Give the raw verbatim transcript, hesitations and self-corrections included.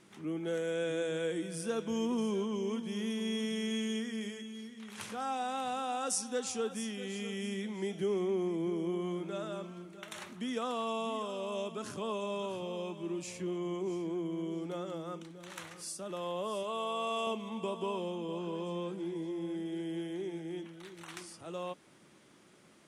رونه زبودی خسته شدی میدونم، بیا بخواب روشونم. سلام بابایی، سلام.